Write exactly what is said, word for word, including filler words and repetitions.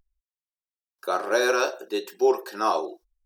Carrera de Tburknau